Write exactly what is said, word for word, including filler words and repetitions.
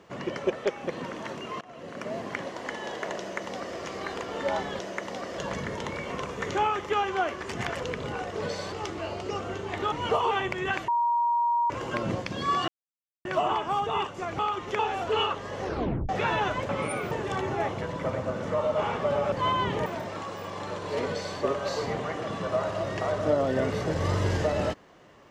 Go, Jamie! Go, Jamie, that's Six. Where are you?